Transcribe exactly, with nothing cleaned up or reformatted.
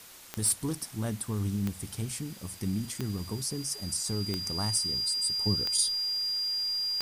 The split led to a reunification of Dmitry Rogozin's and Sergei Galassiyev's supporters.